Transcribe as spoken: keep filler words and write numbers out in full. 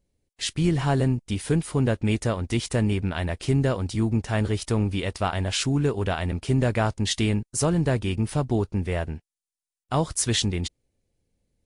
Spielhallen, die fünfhundert Meter und dichter neben einer Kinder- und Jugendeinrichtung wie etwa einer Schule oder einem Kindergarten stehen, sollen dagegen verboten werden. Auch zwischen den